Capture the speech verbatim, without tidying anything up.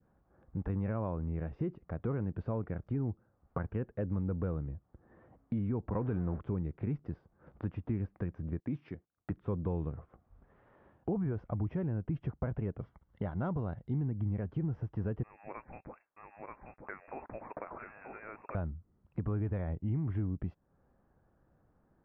натренировала нейросеть, которая написала картину «Портрет Эдмонда Беллами». И ее продали на аукционе Кристис за четыреста тридцать две тысячи пятьсот долларов. Obvious обучали на тысячах портретов, и она была именно генеративно-состязательной. И благодаря им в живопись